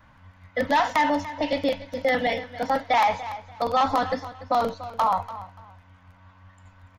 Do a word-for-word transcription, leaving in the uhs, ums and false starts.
The blood samples taken to determine cause of death were lost or disposed of.